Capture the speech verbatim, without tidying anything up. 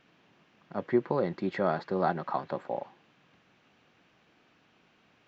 a pupil and teacher are still unaccounted for